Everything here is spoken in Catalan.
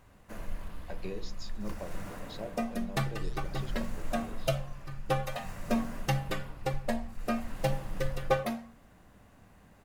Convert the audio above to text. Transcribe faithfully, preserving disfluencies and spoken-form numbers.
Aquests no poden rebaixar el nombre de frases compostes.